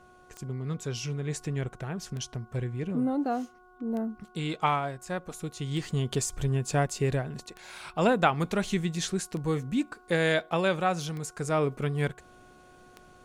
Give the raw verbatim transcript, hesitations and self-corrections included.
Я думаю, ну це ж журналісти New York Times, вони ж там перевірили. Ну, так. Да. І, а це, по суті, їхнє якесь сприйняття цієї реальності. Але, да, ми трохи відійшли з тобою в бік, е, але враз же ми сказали про New York